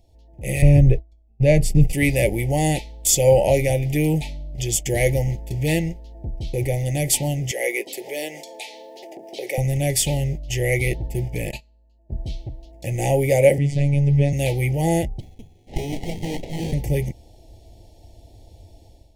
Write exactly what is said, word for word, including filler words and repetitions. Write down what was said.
And that's the three that we want. So all you got to do, just drag them to bin, click on the next one, drag it to bin, click on the next one, drag it to bin. And now we got everything in the bin that we want. And click